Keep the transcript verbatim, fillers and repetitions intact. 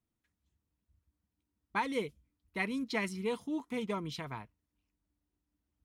بله، در این جزیره خوک پیدا می شود.